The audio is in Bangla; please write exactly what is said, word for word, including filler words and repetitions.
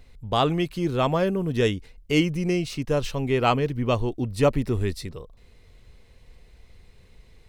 বাল্মীকির রামায়ণ অনুযায়ী, এই দিনেই সীতার সঙ্গে রামের বিবাহ উদযাপিত হয়েছিল।